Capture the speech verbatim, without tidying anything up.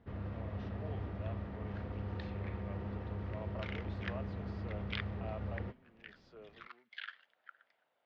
школу, да, в которой можно сегодня вот эту проблему, ситуацию с, а, с